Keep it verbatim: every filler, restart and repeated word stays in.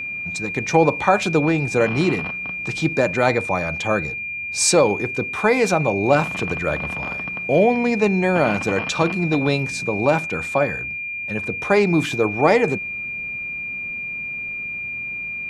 so they control the parts of the wings that are needed to keep that dragonfly on target. So if the prey is on the left of the dragonfly, only the neurons that are tugging the wings to the left are fired. And if the prey moves to the right of the